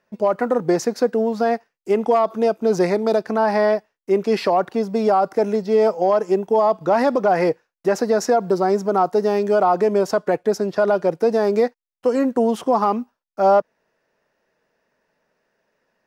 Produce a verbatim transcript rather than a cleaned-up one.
important और basic से tools हैं, इनको आपने अपने जहन में रखना है, इनकी शॉर्ट कीज भी याद कर लीजिए और इनको आप गाहे बगाहे जैसे जैसे आप डिज़ाइंस बनाते जाएंगे और आगे मेरे साथ प्रैक्टिस इंशाल्लाह करते जाएंगे तो इन टूल्स को हम